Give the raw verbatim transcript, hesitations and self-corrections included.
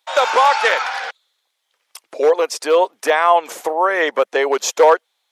The bucket. Portland still down three, but they would start